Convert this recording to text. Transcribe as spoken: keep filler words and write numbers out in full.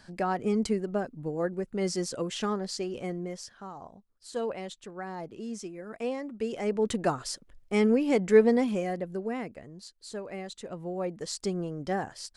got into the buckboard with Missus O'Shaughnessy and Miss Hall, so as to ride easier and be able to gossip, and we had driven ahead of the wagons so as to avoid the stinging dust.